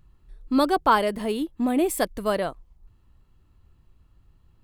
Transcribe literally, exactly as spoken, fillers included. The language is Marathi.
मग पारधई म्हणे सत्वर।